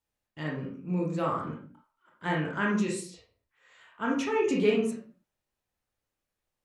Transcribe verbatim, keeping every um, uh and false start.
and moves on. And I'm just I'm trying to gain